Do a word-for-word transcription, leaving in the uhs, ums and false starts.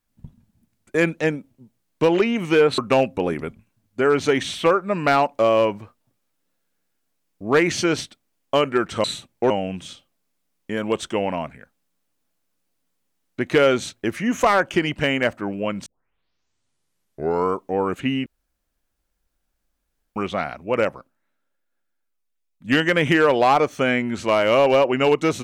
and and believe this or don't believe it, there is a certain amount of racist undertones or tones in what's going on here. Because if you fire Kenny Payne after one, or or if he resign, whatever, you're going to hear a lot of things like, oh, well, we know what this is